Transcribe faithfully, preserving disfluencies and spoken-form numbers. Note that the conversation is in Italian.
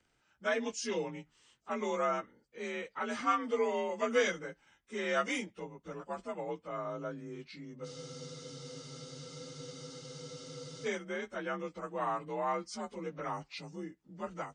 da emozioni. Allora, eh, Alejandro Valverde, che ha vinto per la quarta volta la dieci. Valverde, tagliando il traguardo, ha alzato le braccia. Voi guardate.